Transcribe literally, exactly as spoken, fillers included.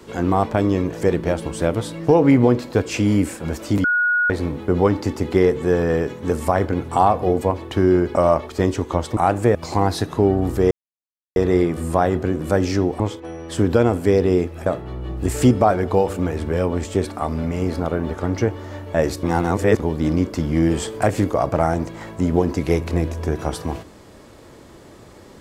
In my opinion, very personal service. What we wanted to achieve with T V we wanted to get the, the vibrant art over to our potential customer. Advert, classical, very, very vibrant visuals. So we've done a very, the feedback we got from it as well was just amazing around the country. It's an vehicle that you need to use if you've got a brand that you want to get connected to the customer.